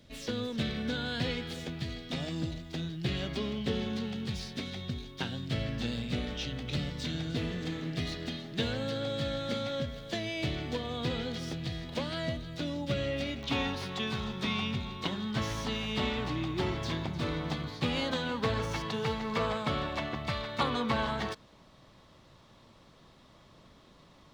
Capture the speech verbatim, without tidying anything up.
Some nights open air balloons and ancient cartoons. Nothing was quite the way it used to be in the serial tunes. In a restaurant on a mountain.